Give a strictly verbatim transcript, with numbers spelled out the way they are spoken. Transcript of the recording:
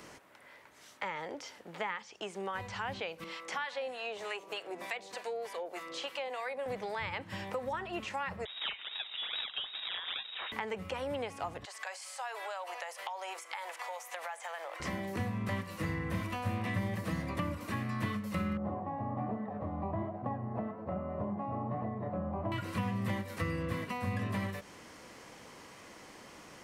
And that is my tagine. Tagine you usually think with vegetables or with chicken or even with lamb, but why don't you try it with... And the gaminess of it just goes so well with those olives and of course the ras hanout.